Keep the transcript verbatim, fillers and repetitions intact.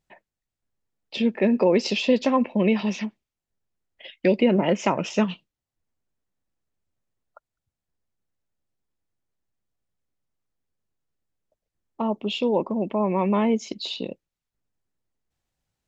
就是跟狗一起睡帐篷里，好像有点难想象。哦，不是我跟我爸爸妈妈一起去。